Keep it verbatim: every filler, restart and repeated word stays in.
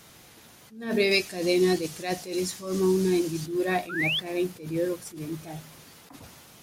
Una breve cadena de cráteres forma una hendidura en la cara interior occidental.